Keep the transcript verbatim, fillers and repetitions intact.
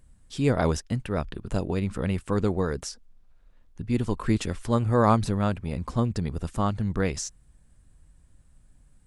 Here I was interrupted without waiting for any further words. The beautiful creature flung her arms around me and clung to me with a fond embrace.